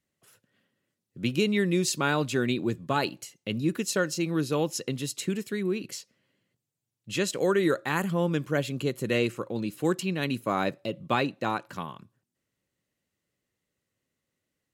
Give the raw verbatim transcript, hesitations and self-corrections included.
Begin your new smile journey with Byte, and you could start seeing results in just two to three weeks. Just order your at-home impression kit today for only fourteen ninety-five at byte dot com.